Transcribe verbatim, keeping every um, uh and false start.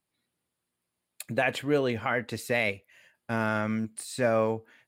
That's really hard to say. Um, so